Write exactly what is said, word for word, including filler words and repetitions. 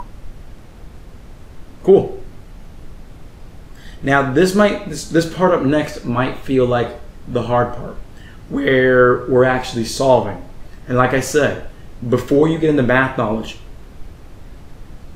Cool. Now this might this, this part up next might feel like the hard part, where we're actually solving. And like I said, before you get into math knowledge,